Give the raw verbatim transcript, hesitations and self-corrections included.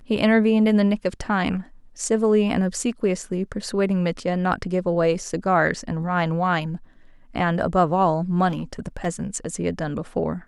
He intervened in the nick of time, civilly and obsequiously persuading Mitya not to give away cigars and Rhine wine, and, above all, money to the peasants as he had done before.